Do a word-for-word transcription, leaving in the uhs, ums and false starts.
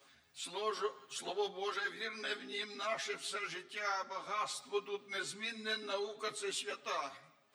Слово Боже вірне в нім наше все життя, багатство тут незмінне, наука – це свята.